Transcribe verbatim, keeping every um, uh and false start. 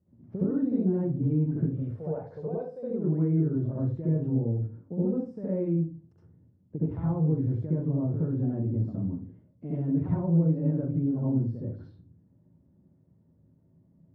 Thursday night game could be flex. So let's say the Raiders are scheduled, or let's say the Cowboys are scheduled on Thursday night against someone, and the Cowboys end up being oh and six.